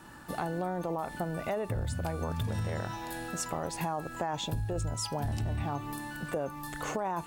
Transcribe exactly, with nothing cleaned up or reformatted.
I learned a lot from the editors that I worked with there as far as how the fashion business went and how the craft